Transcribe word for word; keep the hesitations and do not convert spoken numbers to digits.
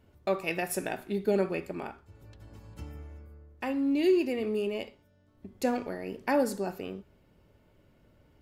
Okay, that's enough. You're gonna wake him up. I knew you didn't mean it. Don't worry, I was bluffing.